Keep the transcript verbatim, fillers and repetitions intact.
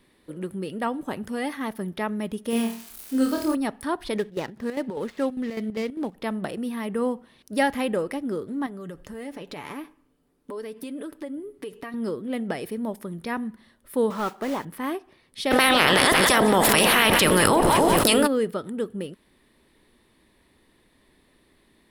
được miễn đóng khoản thuế hai phần trăm Medicare. Người có thu nhập thấp sẽ được giảm thuế bổ sung lên đến một trăm bảy mươi hai đô do thay đổi các ngưỡng mà người nộp thuế phải trả. Bộ Tài chính ước tính việc tăng ngưỡng lên bảy phẩy một phần trăm phù hợp với lạm phát sẽ mang lại lợi ích cho một phẩy hai triệu người Úc. Những người vẫn được miễn